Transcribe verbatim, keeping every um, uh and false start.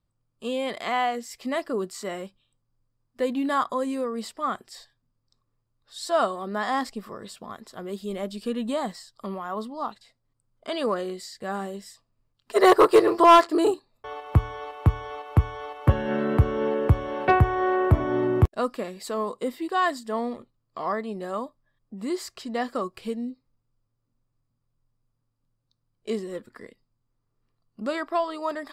And as Kaneko would say, they do not owe you a response. So, I'm not asking for a response. I'm making an educated guess on why I was blocked. Anyways, guys, Kaneko getting blocked me. Okay, so if you guys don't already know, this Kaneko kitten is a hypocrite. But you're probably wondering,